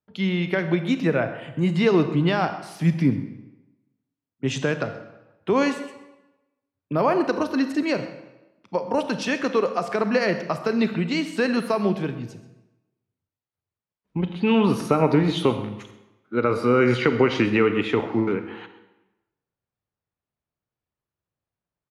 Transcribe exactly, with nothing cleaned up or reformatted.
как бы Гитлера не делают меня святым. Я считаю так. То есть Навальный это просто лицемер. Просто человек, который оскорбляет остальных людей с целью самоутвердиться. Ну, самоутвердиться, чтобы раз, еще больше сделать еще хуже.